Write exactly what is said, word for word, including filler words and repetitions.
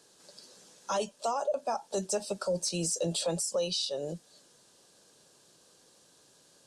I thought about the difficulties in translation.